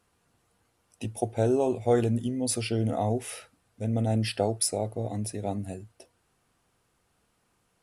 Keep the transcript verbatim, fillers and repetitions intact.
Die Propeller heulen immer so schön auf, wenn man einen Staubsauger an sie ranhält.